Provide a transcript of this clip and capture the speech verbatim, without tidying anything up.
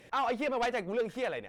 เอ้าไอ้เหี้ยมาไว้ใจกูเรื่องเหี้ยอะไรเนี่ย